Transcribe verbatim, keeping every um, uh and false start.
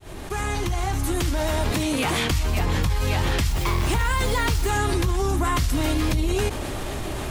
Right left to my beat. Yeah, yeah, yeah. I like the moon rock with me.